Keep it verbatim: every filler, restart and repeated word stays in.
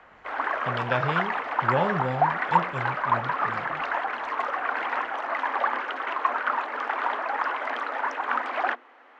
Pamandahin, Wong Wong, and Ng Ng Ng.